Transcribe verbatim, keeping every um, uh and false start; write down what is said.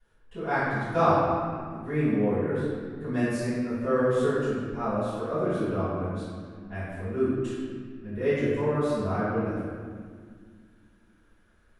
To act as guide, the green warriors, commencing a thorough search of the palace for others of Doglin's and for loot, and Egeathorus and I were left.